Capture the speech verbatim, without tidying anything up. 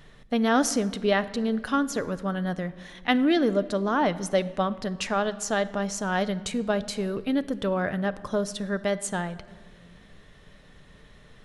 They now seemed to be acting in concert with one another, and really looked alive as they bumped and trotted side by side and two by two in at the door and up close to her bedside.